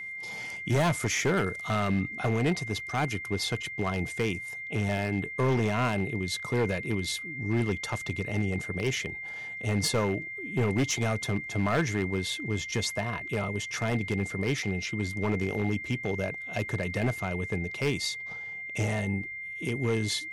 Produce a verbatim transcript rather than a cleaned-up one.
Yeah, for sure. Um, I went into this project with such blind faith, and early on it was clear that it was really tough to get any information. And so, you know, reaching out to, to Marjorie was, was just that. You know, I was trying to get information, and she was one of the only people that I could identify within the case. And it was